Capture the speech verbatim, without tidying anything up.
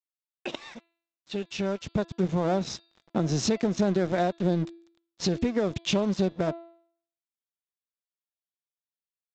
The church puts before us on the second Sunday of Advent the figure of John the Baptist.